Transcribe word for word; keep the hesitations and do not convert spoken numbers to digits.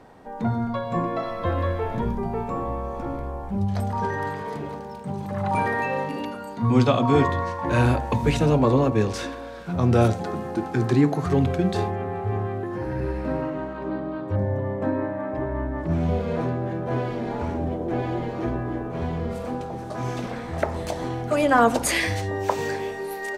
Hoe is dat gebeurd? Uh, op weg naar dat Madonna-beeld. Aan dat driehoekig ronde punt. Goedenavond.